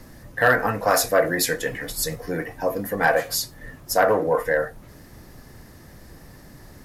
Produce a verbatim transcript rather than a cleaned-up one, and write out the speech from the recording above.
Current unclassified research interests include health informatics, cyber warfare,